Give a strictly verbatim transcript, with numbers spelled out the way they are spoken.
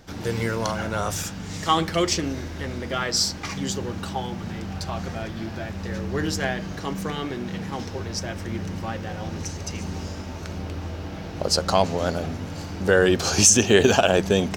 Been here long enough. Colin, Coach and, and the guys use the word calm when they talk about you back there. Where does that come from, and, and how important is that for you to provide that element to the team? Well, it's a compliment. I'm very pleased to hear that. I think